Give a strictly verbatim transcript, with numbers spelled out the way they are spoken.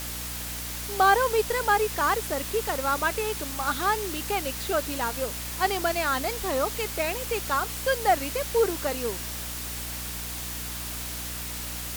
મારો મિત્ર મારી કાર સરખી કરવા માટે એક મહાન મિકેનિક શોધી લાવ્યો અને મને આનંદ થયો કે તેણે તે કામ સુંદર રીતે પૂરું કર્યું.